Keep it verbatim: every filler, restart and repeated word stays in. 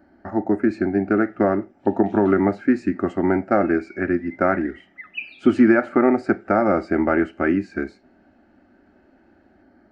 bajo coeficiente intelectual o con problemas físicos o mentales hereditarios. Sus ideas fueron aceptadas en varios países.